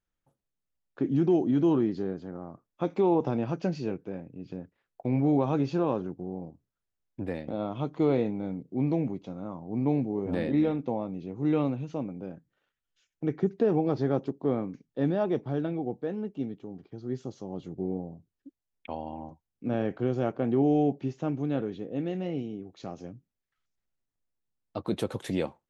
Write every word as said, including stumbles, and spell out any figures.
그 유도, 유도를 이제 제가 학교 다니 학창 시절 때 이제 공부가 하기 싫어가지고 어, 네, 학교에 있는 운동부 있잖아요. 운동부에 한 네, 네. 일 년 동안 이제 훈련을 했었는데 근데 그때 뭔가 제가 조금 애매하게 발 담그고 뺀 느낌이 좀 계속 있었어가지고 어, 네, 그래서 약간 요 비슷한 분야로 이제 엠엠에이 혹시 아세요? 아, 그, 저 격투기요.